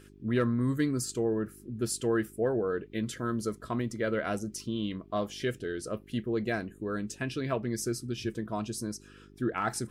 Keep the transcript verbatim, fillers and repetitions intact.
we are moving the story the story forward in terms of coming together as a team of shifters, of people again who are intentionally helping assist with the shift in consciousness through acts of